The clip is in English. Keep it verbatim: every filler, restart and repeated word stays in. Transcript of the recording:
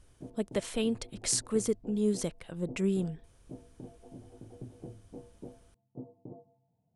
like the faint, exquisite music of a dream.